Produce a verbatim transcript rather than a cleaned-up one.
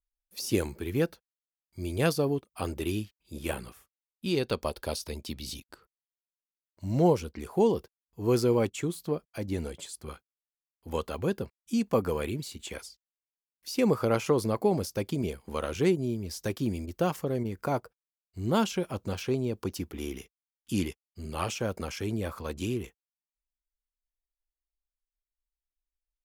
Всем привет! Меня зовут Андрей Янов, и это подкаст «Антибзик». Может ли холод вызывать чувство одиночества? Вот об этом и поговорим сейчас. Все мы хорошо знакомы с такими выражениями, с такими метафорами, как «наши отношения потеплели» или «наши отношения охладели».